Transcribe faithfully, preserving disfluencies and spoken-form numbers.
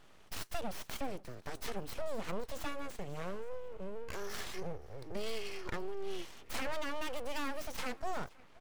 스텝 스트레이도 너처럼 손이 얌기지 않아서요. 음. 아, 네, 어머니. 잠은 안 나게 네가 여기서 자고